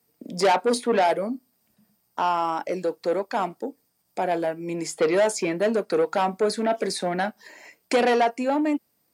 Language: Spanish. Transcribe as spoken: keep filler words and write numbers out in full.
ya postularon a el doctor Ocampo para el Ministerio de Hacienda. El doctor Ocampo es una persona que relativamente